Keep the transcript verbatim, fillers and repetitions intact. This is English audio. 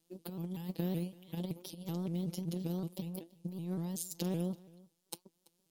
Konagai had a key element in developing Miura style.